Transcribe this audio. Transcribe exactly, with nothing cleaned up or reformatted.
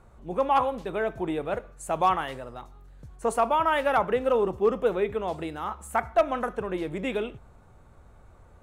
முகமாகவும் திகழக்கூடியவர் சபாநாயகர் தான். ஸோ சபாநாயகர் அப்படிங்கிற ஒரு பொறுப்பை வகிக்கணும் அப்படின்னா சட்டமன்றத்தினுடைய விதிகள்